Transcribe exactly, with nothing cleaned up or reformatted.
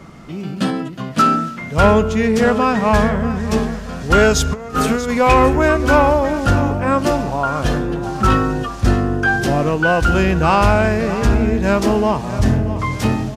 Don't you hear my heart whisper through your window Emmeline? What a lovely night, Emmeline.